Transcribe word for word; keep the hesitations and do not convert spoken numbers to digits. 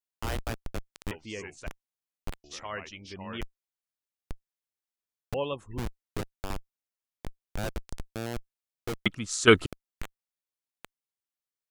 I myself the exact charging the near, all of whom perfectly circular.